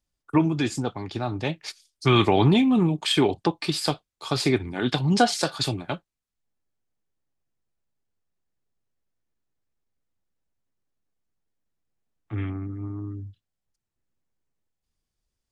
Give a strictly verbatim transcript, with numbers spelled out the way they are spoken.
그런 분들이 진짜 많긴 한데, 그 러닝은 혹시 어떻게 시작하시게 됐나요? 일단 혼자 시작하셨나요? 음,